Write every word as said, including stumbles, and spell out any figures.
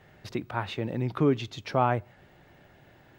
passion and encourage you to try